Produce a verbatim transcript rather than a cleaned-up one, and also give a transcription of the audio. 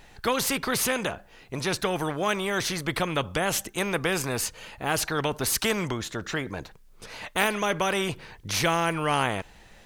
Go see Crescenda. In just over one year, she's become the best in the business. Ask her about the Skin Booster treatment. And my buddy, John Ryan.